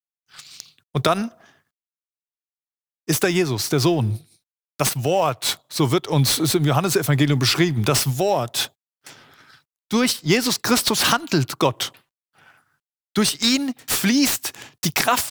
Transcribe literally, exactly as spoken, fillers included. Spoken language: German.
Und dann ist da Jesus, der Sohn. Das Wort, so wird uns ist im Johannesevangelium beschrieben, das Wort. Durch Jesus Christus handelt Gott. Durch ihn fließt die Kraft